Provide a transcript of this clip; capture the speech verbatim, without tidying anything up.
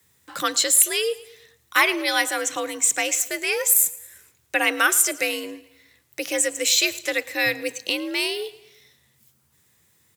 consciously. I didn't realize I was holding space for this, but I must have been, because of the shift that occurred within me